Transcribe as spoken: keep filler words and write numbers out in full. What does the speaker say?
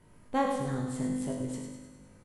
"That's nonsense," said Missus